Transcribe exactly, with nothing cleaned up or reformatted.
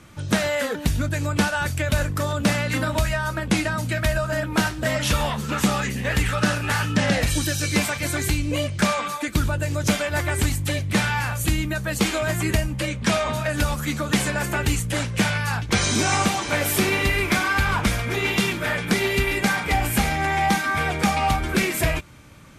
No tengo nada que ver con él y no voy a mentir aunque me lo demande. Yo no soy el hijo de Hernández. Usted se piensa que soy cínico. ¿Qué culpa tengo yo de la casuística? Si mi apellido es idéntico, es lógico, dice la estadística. No me siga ni me pida que sea cómplice.